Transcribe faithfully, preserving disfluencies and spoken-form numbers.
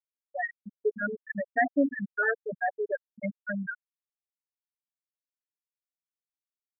becomes an effective and powerful method of transferring knowledge.